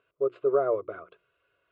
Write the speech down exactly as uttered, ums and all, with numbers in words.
What's the row about?